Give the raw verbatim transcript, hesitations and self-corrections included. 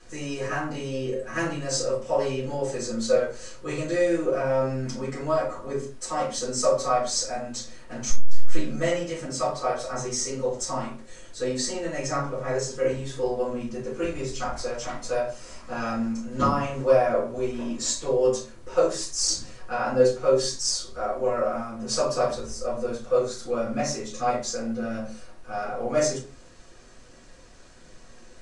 the handy handiness of polymorphism. So we can do um, we can work with types and subtypes and and treat many different subtypes as a single type. So you've seen an example of how this is very useful when we did the previous chapter, chapter um, nine, where we stored posts, uh, and those posts uh, were uh, the subtypes of, of those posts were message types and uh, uh, or message